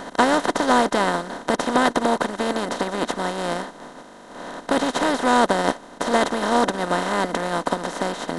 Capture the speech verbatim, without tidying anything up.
I offered to lie down, that he might the more conveniently reach my ear, but he chose rather to let me hold him in my hand during our conversation.